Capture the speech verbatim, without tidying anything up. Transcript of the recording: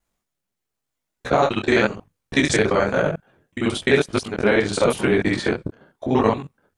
Kādu dienu, ticiet vai nē, jūs piecdesmit reizes apspriedīsiet, kuram